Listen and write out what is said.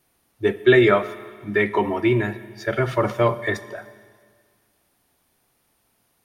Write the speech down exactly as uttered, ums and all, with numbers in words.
De play-off de comodines se reforzó esta.